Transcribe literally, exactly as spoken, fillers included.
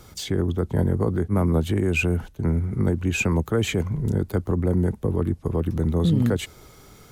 uzdatniania wody. Mam nadzieję, że w tym najbliższym okresie te problemy powoli, powoli będą znikać.